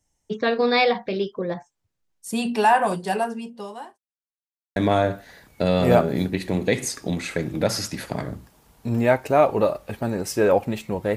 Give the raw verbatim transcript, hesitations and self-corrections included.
¿Visto alguna de las películas? Sí, claro, ya las vi todas. Einmal Ja, äh, in Richtung rechts umschwenken? Das ist die Frage. ja klar, oder ich meine, es ist ja auch nicht nur